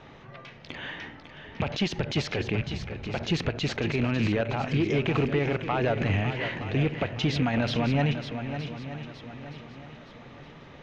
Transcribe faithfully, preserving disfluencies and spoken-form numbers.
पच्चीस पच्चीस करके पच्चीस पच्चीस करके इन्होंने दिया था। ये एक एक रुपये अगर पा जाते हैं तो ये पच्चीस माइनस वन यानी